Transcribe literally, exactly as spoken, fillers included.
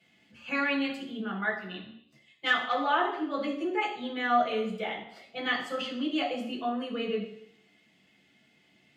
pairing it to email marketing. Now, a lot of people, they think that email is dead and that social media is the only way to